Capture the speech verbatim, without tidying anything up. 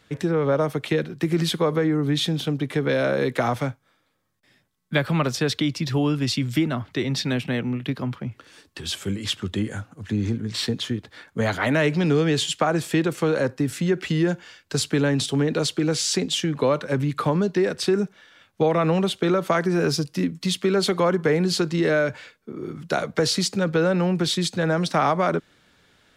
Ikke det, hvad der er forkert. Det kan lige så godt være Eurovision, som det kan være uh, GAFA. Hvad kommer der til at ske i dit hoved, hvis I vinder det internationale Melodi Grand Prix? Det vil selvfølgelig eksplodere og blive helt vildt sindssygt. Men jeg regner ikke med noget, men jeg synes bare, det er fedt, at, få, at det er fire piger, der spiller instrumenter og spiller sindssygt godt, at vi er kommet dertil, hvor der er nogen, der spiller faktisk, altså de, de spiller så godt i banen, så de er, der, bassisten er bedre end nogen, bassisten er nærmest har arbejdet.